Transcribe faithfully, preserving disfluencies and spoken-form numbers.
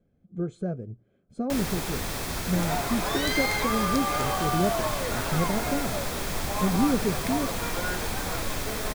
verse seven, Solomon says this, now he stands up showing wisdom for the upright, talking about God, and he is a good